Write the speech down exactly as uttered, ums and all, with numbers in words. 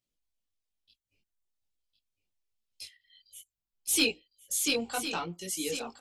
Sì, sì, un cantante, sì, esatto.